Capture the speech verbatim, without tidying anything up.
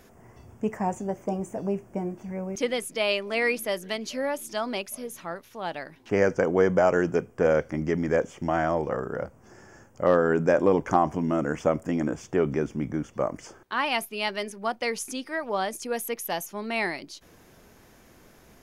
because of the things that we've been through. To this day, Larry says Ventura still makes his heart flutter. She has that way about her that uh, can give me that smile or, uh, or that little compliment or something, and it still gives me goosebumps. I asked the Evans what their secret was to a successful marriage.